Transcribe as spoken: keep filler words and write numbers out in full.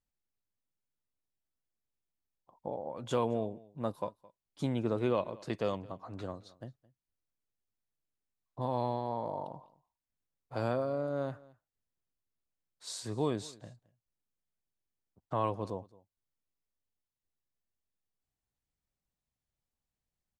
ああ、じゃあもう、なんか、筋肉だけがついたような感じなんですね。ああ、へえ、すごいですね。なるほど。